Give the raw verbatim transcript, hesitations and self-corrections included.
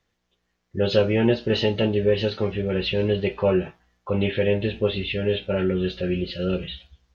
Los aviones presentan diversas configuraciones de cola, con diferentes posiciones para los estabilizadores.